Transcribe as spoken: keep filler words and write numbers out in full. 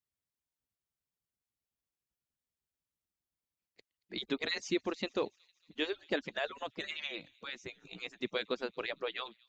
¿Y tú crees cien por ciento? Yo sé que al final uno cree pues en, en ese tipo de cosas. Por ejemplo, yo